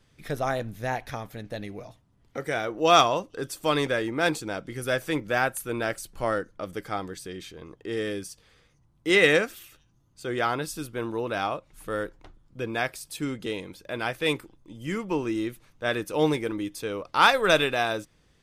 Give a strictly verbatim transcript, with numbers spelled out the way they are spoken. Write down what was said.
because I am that confident that he will. Okay, well, it's funny that you mention that because I think that's the next part of the conversation is if, so Giannis has been ruled out for the next two games, and I think you believe that it's only going to be two. I read it as